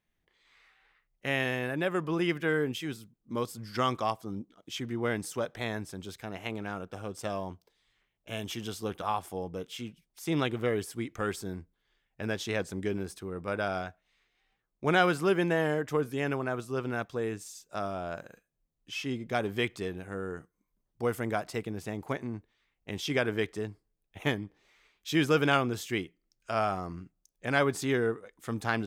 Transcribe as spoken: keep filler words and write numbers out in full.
And I never believed her, and she was most drunk often. She'd be wearing sweatpants and just kind of hanging out at the hotel, and she just looked awful, but she seemed like a very sweet person and that she had some goodness to her. But uh, when I was living there, towards the end of when I was living in that place, uh, she got evicted. Her boyfriend got taken to San Quentin, and she got evicted, and she was living out on the street. Um, and I would see her from time to